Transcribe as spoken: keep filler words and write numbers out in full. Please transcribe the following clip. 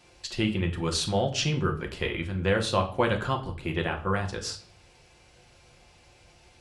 taken into a small chamber of the cave and there saw quite a complicated apparatus.